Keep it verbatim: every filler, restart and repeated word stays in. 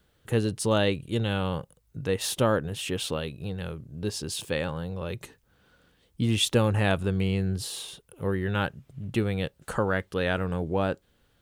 because it's like, you know, they start and it's just like, you know, this is failing. Like, you just don't have the means, or you're not doing it correctly. I don't know what.